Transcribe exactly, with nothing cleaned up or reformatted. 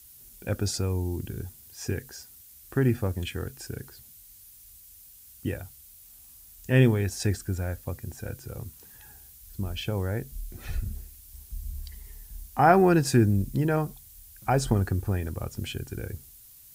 episode six. Pretty fucking sure it's six. Yeah. Anyway, it's six because I fucking said so. It's my show, right? I wanted to, you know, I just want to complain about some shit today.